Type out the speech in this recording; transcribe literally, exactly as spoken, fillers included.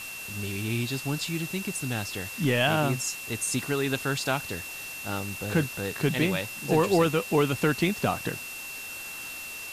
maybe he just wants you to think it's the Master. Yeah. Maybe it's it's secretly the First Doctor. Um, but, could but could anyway, be. Or or the or the thirteenth Doctor.